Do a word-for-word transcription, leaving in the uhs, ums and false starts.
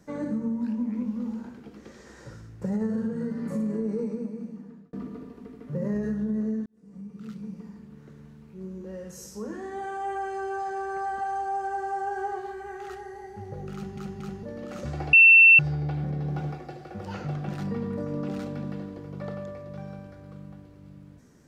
Per ti, per ti, después.